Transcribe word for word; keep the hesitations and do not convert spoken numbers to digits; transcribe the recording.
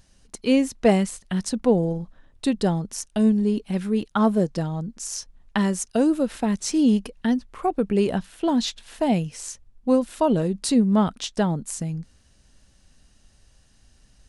It is best at a ball to dance only every other dance, as over-fatigue and probably a flushed face will follow too much dancing.